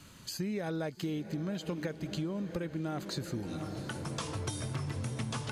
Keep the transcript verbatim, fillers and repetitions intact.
αλλά και οι τιμές των κατοικιών πρέπει να αυξηθούν.